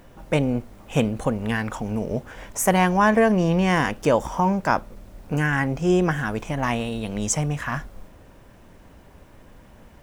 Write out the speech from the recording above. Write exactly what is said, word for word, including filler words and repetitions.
เป็นเห็นผลงานของหนูแสดงว่าเรื่องนี้เนี่ยเกี่ยวข้องกับงานที่มหาวิทยาลัยอย่างนี้ใช่ไหมคะ